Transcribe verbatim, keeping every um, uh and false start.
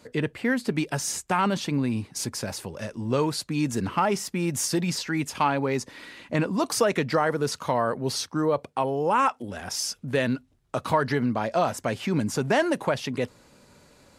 It appears to be astonishingly successful at low speeds and high speeds, city streets, highways, and it looks like a driverless car will screw up a lot less than a car driven by us, by humans. So then the question gets